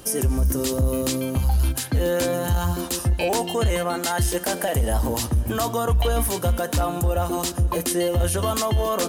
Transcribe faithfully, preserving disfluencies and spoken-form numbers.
sirmuto okureba nashika kariraho nogora kwevuga katamburaho etse bajoba noboro